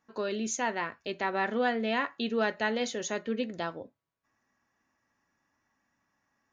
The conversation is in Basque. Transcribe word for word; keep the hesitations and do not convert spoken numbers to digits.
eliza da eta barrualdea hiru atalez osaturik dago.